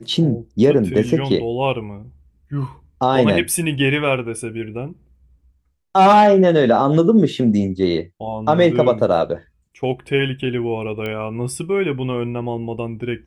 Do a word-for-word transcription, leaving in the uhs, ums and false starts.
Çin altı yarın dese trilyon ki dolar mı? Yuh. Bana aynen. hepsini geri ver dese birden. Aynen öyle. Anladın mı şimdi inceyi? Amerika batar Anladım. abi. Çok tehlikeli bu arada ya. Nasıl böyle buna önlem almadan direkt